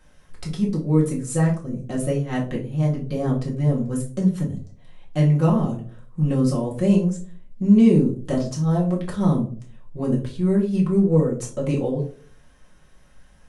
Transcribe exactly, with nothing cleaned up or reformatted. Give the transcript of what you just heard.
To keep the words exactly as they had been handed down to them was infinite, and God, who knows all things, knew that a time would come when the pure Hebrew words of the Old